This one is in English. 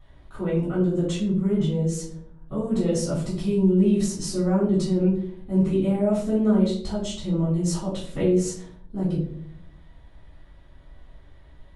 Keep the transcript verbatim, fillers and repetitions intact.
Going under the two bridges, odors of decaying leaves surrounded him, and the air of the night touched him on his hot face like